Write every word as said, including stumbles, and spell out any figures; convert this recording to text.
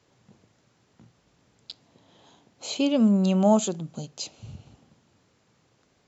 фильм не может быть